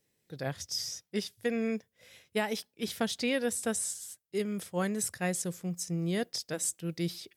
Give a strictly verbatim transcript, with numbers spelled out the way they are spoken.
gedacht. Ich bin, ja, ich, ich verstehe, dass das im Freundeskreis so funktioniert, dass du dich